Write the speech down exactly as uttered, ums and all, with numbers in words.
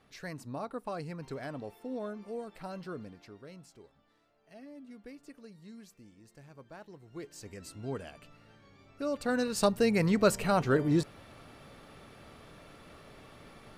transmogrify him into animal form, or conjure a miniature rainstorm. And you basically use these to have a battle of wits against Mordak. He'll turn into something and you must counter it with